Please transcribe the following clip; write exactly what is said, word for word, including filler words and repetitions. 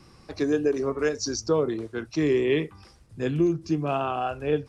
anche delle ricorrenze storiche, perché nell'ultima nel